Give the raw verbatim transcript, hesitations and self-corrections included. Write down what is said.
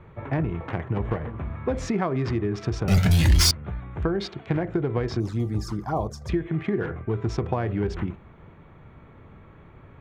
any Technofright. Let's see how easy it is to set up and use. First, connect the device's U V C outs to your computer with the supplied U S B.